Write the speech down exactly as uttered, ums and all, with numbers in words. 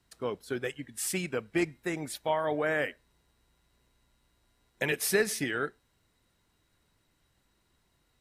scope so that you could see the big things far away. And it says here,